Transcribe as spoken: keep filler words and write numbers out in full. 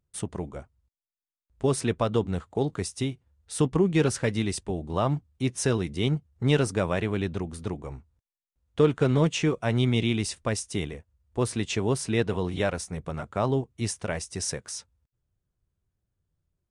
супруга. После подобных колкостей супруги расходились по углам и целый день не разговаривали друг с другом. Только ночью они мирились в постели, после чего следовал яростный по накалу и страсти секс.